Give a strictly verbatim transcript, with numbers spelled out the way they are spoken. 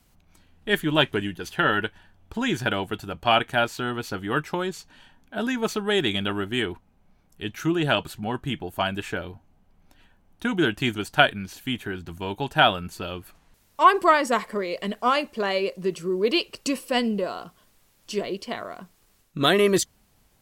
If you liked what you just heard, please head over to the podcast service of your choice and leave us a rating and a review. It truly helps more people find the show. Tubular Teeth with Titans features the vocal talents of... I'm Briar Zachary, and I play the Druidic Defender, Jay Terra. My name is